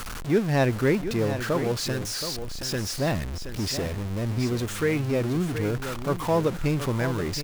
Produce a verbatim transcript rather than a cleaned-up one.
"You've had a great deal of trouble since since then," he said, and then he was afraid he had wounded her or called up painful memories.